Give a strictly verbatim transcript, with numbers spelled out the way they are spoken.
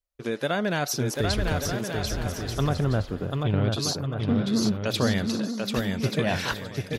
That I'm in abstinence based recovery. I'm not going to mess with it. I'm not going to mess with it. You know, just, you know, just, that's where I am today. That's where I am. That's where I am.